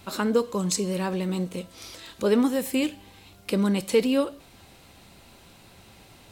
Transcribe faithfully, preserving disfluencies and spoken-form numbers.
Bajando considerablemente. Podemos decir que Monesterio